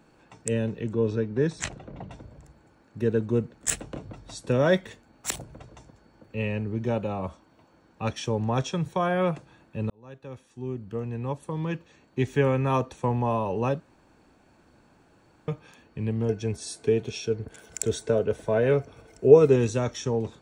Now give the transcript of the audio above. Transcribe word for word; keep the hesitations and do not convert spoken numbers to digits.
and it goes like this. Get a good strike, and we got a actual match on fire and a lighter fluid burning off from it. If you run out from a light in emergency station to start a fire, or there's actual